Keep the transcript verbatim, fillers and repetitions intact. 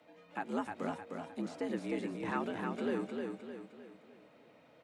At Loughborough, instead of using powder and glue,